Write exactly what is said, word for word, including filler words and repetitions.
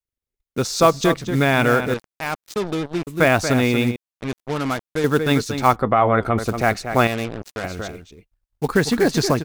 The subject matter is absolutely fascinating, and it's one of my favorite things to talk about when it comes to tax planning and strategy. Well, Chris, you guys just like